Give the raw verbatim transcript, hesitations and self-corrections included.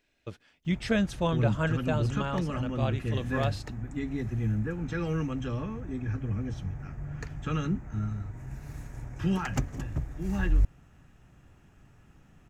You transformed one hundred thousand miles on a body full of rust. 얘기해 드리는데 그럼 제가 오늘 먼저 얘기하도록 하겠습니다. 저는 어, 부활, 부활